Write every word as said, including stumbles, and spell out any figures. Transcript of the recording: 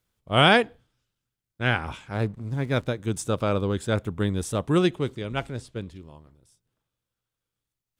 All right? Now, I, I got that good stuff out of the way because I have to bring this up really quickly. I'm not going to spend too long on this.